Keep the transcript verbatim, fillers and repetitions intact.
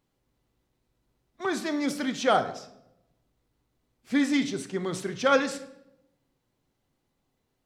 Мы с ним не встречались. Физически мы встречались